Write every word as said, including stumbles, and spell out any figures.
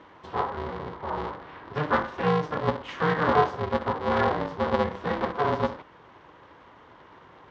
um, different things that will trigger us in different ways, whether we think of those as